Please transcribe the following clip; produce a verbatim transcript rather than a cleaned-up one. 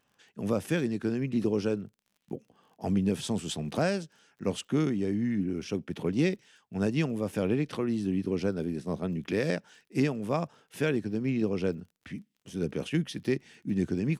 On va faire une économie de l'hydrogène. Bon, en mille neuf cent soixante-treize, lorsqu'il y a eu le choc pétrolier, on a dit on va faire l'électrolyse de l'hydrogène avec des centrales nucléaires et on va faire l'économie de l'hydrogène. Puis, on s'est aperçu que c'était une économie